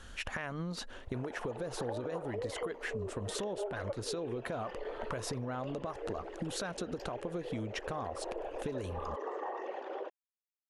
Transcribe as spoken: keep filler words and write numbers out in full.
hands in which were vessels of every description, from saucepan to silver cup, pressing round the butler, who sat at the top of a huge cask, filling.